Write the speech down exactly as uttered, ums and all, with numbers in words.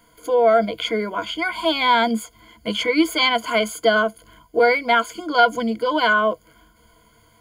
Four, make sure you're washing your hands. Make sure you sanitize stuff. Wearing mask and glove when you go out.